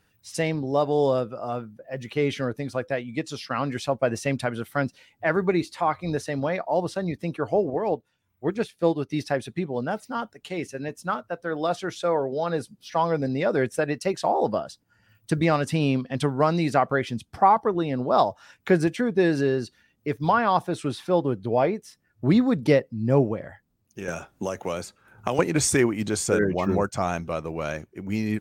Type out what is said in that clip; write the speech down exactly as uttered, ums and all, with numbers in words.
same level of, of education or things like that. You get to surround yourself by the same types of friends. Everybody's talking the same way. All of a sudden you think your whole world, we're just filled with these types of people. And that's not the case. And it's not that they're lesser so, or one is stronger than the other. It's that it takes all of us to be on a team and to run these operations properly and well. Because the truth is, is if my office was filled with Dwights, we would get nowhere. Yeah, likewise. I want you to say what you just said Very one true. more time, by the way. We